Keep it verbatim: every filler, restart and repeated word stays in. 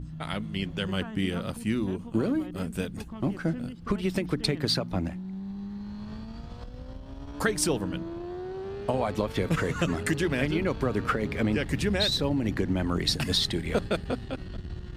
I mean, there might be a, a few. Really? Uh, that. Okay. Uh, Who do you think would take us up on that? Craig Silverman. Oh, I'd love to have Craig come on. Could you imagine? And you know Brother Craig. I mean, yeah, could you imagine? So many good memories in this studio.